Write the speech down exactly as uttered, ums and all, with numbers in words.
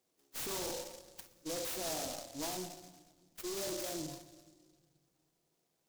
So let's uh, one, two again.